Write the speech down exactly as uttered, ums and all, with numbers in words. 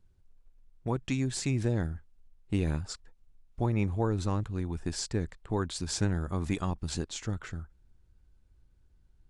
"What do you see there?" he asked, pointing horizontally with his stick towards the center of the opposite structure.